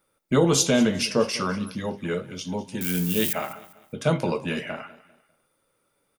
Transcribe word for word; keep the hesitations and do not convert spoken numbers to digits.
The oldest standing structure in Ethiopia is located in Yeha, the Temple of Yeha.